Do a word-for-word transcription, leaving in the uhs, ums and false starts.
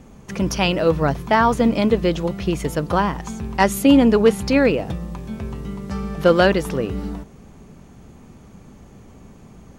contain over a thousand individual pieces of glass, as seen in the wisteria, the lotus leaf,